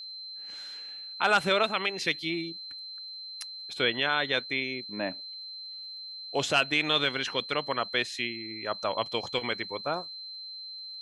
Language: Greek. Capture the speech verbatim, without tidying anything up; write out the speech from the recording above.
Αλλά θεωρώ θα μείνεις εκεί στο εννιά, γιατί ναι. ο Σαντίνο δεν βρίσκω τρόπο να πέσει από, τα, από το οκτώ με τίποτα.